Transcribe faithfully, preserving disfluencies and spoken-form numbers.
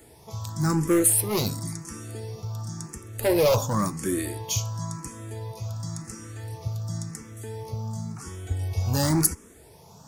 Number three. Paliahora Beach. Named